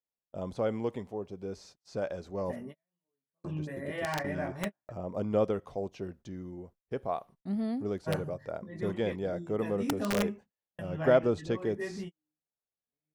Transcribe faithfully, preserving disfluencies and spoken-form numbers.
Um, so I'm looking forward to this set as well. Just to get to see, um, another culture do hip hop. Mm-hmm. Really excited about that. So again, yeah, go to Motorco's site, uh, grab those tickets.